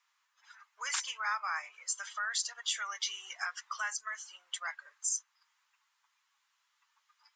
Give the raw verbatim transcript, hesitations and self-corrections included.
Whiskey Rabbi is the first of a trilogy of klezmer-themed records.